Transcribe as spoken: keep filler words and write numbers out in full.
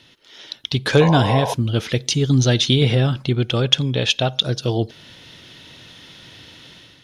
Die Kölner Häfen reflektieren seit jeher die Bedeutung der Stadt als Europäischer